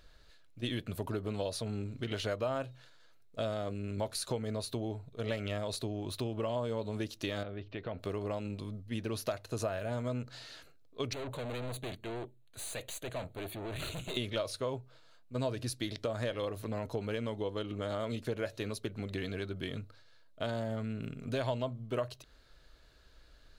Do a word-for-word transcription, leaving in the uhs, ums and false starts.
de utenfor klubben hva som ville skje der. Um, Max kom inn og sto lenge og sto, sto bra og gjorde noen viktige, viktige kamper hvor han bidro sterkt til seire, men og Joel kommer inn og spilte jo seksti kamper i fjor i Glasgow, men hadde ikke spilt da hele året for når han kommer inn og går vel med, han gikk vel rett inn og spilte mot Grüner i debuten. Um, det han har brakt